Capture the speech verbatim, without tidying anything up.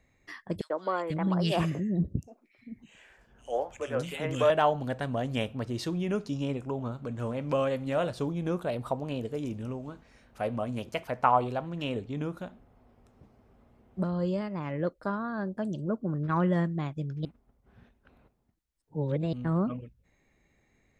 Ở chỗ, chỗ bơi người ta mở nhạc. Ủa, bình thường chị hay bơi ở đâu mà người ta mở nhạc mà chị xuống dưới nước chị nghe được luôn hả? Bình thường em bơi em nhớ là xuống dưới nước là em không có nghe được cái gì nữa luôn á. Phải mở nhạc chắc phải to dữ lắm mới nghe được dưới nước á. Bơi á là lúc có có những lúc mà mình ngoi lên mà thì mình nghe của nè nữa.